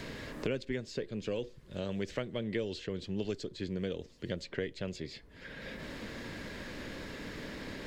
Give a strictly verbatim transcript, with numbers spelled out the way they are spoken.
The Reds began to take control, um, with Frank Van Gils showing some lovely touches in the middle, began to create chances.